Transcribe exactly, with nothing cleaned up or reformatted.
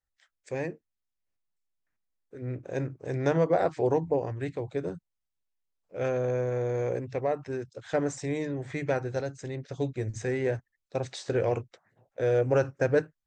فاهم. إن إن إنما بقى في أوروبا وأمريكا وكده، آه أنت بعد خمس سنين، وفي بعد ثلاث سنين بتاخد جنسية، تعرف تشتري أرض، آه مرتبات